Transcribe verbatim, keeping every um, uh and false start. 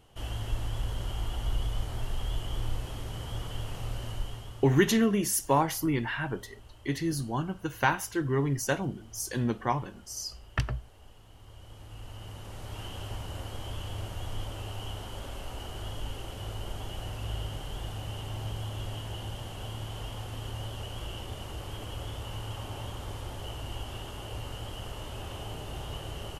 Originally sparsely inhabited, it is one of the faster-growing settlements in the province.